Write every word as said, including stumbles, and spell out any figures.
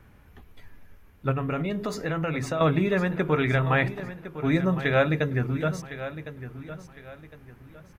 Los nombramientos eran realizados libremente por el Gran Maestre, pudiendo entregarle candidaturas